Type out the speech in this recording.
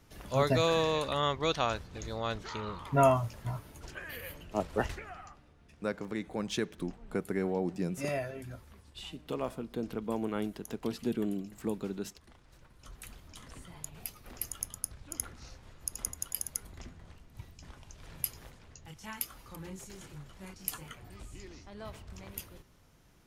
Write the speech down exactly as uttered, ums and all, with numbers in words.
Or okay. go uh, Roadhog if you want to. No, no. Ah, dacă vrei conceptul către o audiență. Yeah, there you go. Și tot la fel te întrebam înainte, te consideri un vlogger de ăsta? Attack commences in thirty seconds. I love many good